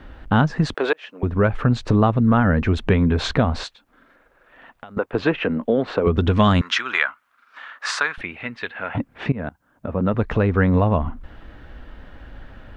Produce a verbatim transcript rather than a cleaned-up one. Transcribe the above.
as his position with reference to love and marriage was being discussed, and the position also of the divine Julia, Sophie hinted her fear of another clavering lover.